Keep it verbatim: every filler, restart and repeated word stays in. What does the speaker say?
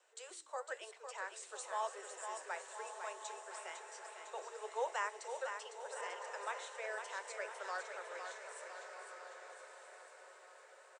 reduce corporate income tax for small businesses by three point two percent, but we will go back to thirteen percent, a much fairer tax rate for large corporations.